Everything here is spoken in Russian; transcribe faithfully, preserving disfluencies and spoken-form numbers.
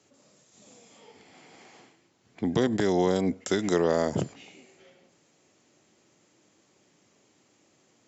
бэби лэнд игра